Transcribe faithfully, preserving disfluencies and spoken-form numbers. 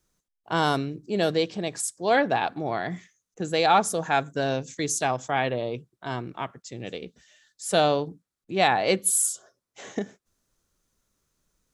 um, you know, they can explore that more because they also have the Freestyle Friday um, opportunity. So yeah, it's